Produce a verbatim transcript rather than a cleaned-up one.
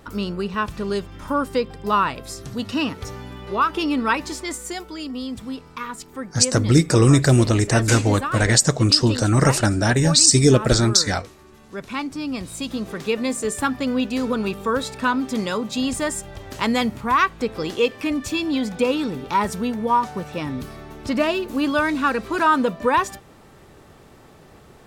I mean, we have to live perfect lives. We can't. Walking in righteousness simply means we ask forgiveness. Establir que l'única modalitat de vot per a aquesta consulta no referendària sigui la presencial. Repenting and seeking forgiveness is something we do when we first come to know Jesus, and then practically it continues daily as we walk with Him. Today, we learn how to put on the breast